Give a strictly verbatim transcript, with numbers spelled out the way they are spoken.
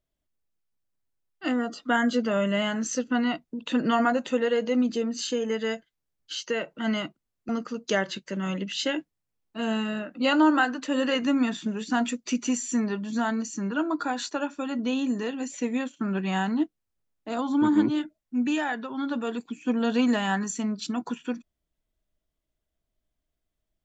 Evet, bence de öyle. Yani sırf, hani, tö normalde tolere edemeyeceğimiz şeyleri, işte, hani, bulanıklık gerçekten öyle bir şey. Eee, ya normalde tolere edemiyorsundur, sen çok titizsindir, düzenlisindir ama karşı taraf öyle değildir ve seviyorsundur yani. E, o Hı zaman, hı. hani, bir yerde onu da böyle kusurlarıyla, yani, senin için o kusur